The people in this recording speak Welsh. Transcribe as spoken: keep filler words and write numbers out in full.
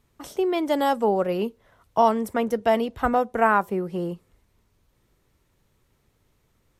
Allu mynd yna fory, ond mae'n dibynnu pa mor braf yw hi.